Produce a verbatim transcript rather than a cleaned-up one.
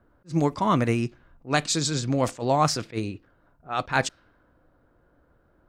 is more comedy. Lexus is more philosophy. Uh, Patrick